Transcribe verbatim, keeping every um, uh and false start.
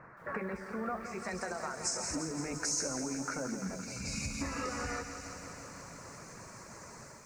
Che nessuno si senta d'avanzo. We mix, uh, we incredible.